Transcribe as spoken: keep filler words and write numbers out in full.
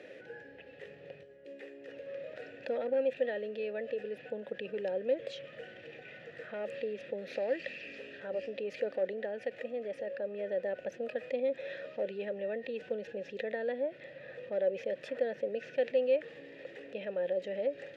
तो अब हम इसमें डालेंगे वन टेबल स्पून कुटी हुई लाल मिर्च, हाफ टी स्पून सॉल्ट। आप अपने टेस्ट के अकॉर्डिंग डाल सकते हैं, जैसा कम या ज़्यादा आप पसंद करते हैं। और ये हमने वन टीस्पून इसमें ज़ीरा डाला है और अब इसे अच्छी तरह से मिक्स कर लेंगे। ये हमारा जो है